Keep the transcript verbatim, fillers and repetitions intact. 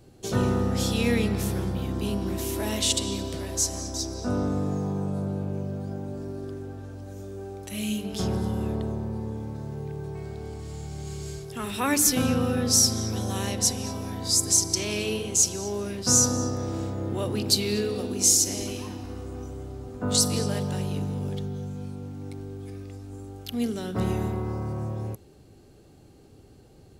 you, hearing from you, being refreshed in your presence. Thank you, Lord. Our hearts are yours, our lives are yours. This day is yours. What we do, what we say, just be led by you, Lord. We love you.